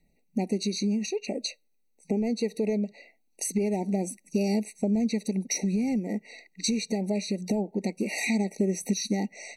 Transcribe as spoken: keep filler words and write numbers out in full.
na te dzieci nie krzyczeć. W momencie, w którym wzbiera w nas gniew, w momencie, w którym czujemy gdzieś tam właśnie w dołku takie charakterystyczne